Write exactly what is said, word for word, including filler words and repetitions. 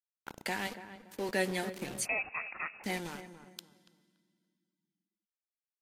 街附近有停車聽嘛？